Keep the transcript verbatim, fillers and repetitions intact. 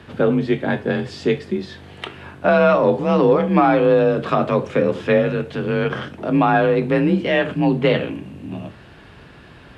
Veel muziek uit de zestig's? Uh, ook wel hoor, maar uh, het gaat ook veel verder terug. Uh, maar ik ben niet erg modern.